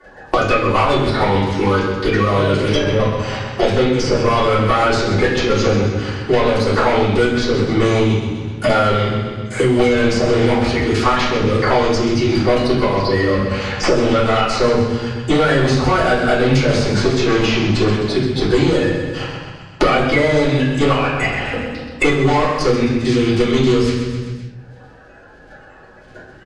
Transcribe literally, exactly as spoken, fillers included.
I don't know how it was coming for it, the developers, you know. I think it's a rather embarrassing pictures in one of the Colin books of me um, wearing something not particularly fashionable, Colin's eighteenth birthday party or something like that. So, you know, it was quite a, an interesting situation to, to, to be in. But again, you know, it worked, and you know, the media